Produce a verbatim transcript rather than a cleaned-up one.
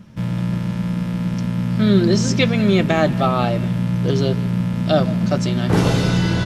Hmm, this is giving me a bad vibe. There's a... oh, cutscene, actually.